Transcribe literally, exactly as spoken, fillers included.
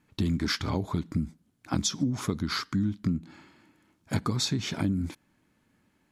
den gestrauchelten, ans Ufer gespülten, ergoss sich ein